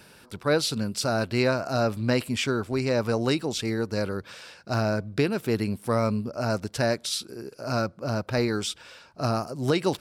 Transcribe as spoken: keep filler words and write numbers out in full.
The president's idea of making sure if we have illegals here that are uh, benefiting from uh, the tax uh, uh, payers' uh, legal